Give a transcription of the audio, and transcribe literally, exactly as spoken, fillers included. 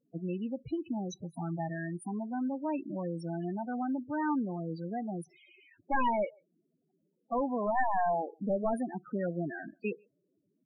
Like maybe the pink noise performed better, and some of them the white noise, or another one the brown noise or red noise. But overall, there wasn't a clear winner. It